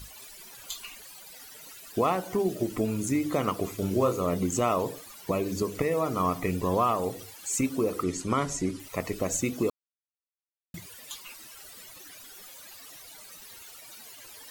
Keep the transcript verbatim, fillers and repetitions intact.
Watu hupumzika na kufungua zawadi zao walizopewa na wapendwa wao siku ya Krismasi katika siku ya